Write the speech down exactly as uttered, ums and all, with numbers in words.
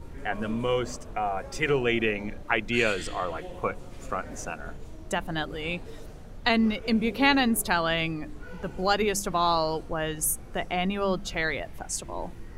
and the most uh, titillating ideas are like put front and center. Definitely. And in Buchanan's telling, the bloodiest of all was the annual Chariot Festival.